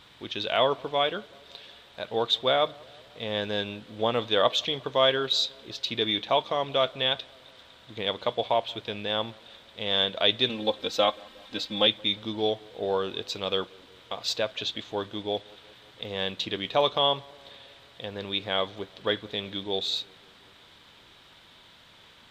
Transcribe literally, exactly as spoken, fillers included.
which is our provider at OryxWeb, and then one of their upstream providers is T W Telcom dot net. You can have a couple hops within them, and I didn't look this up. This might be Google, or it's another uh, step just before Google and T W Telecom. And then we have with right within Google's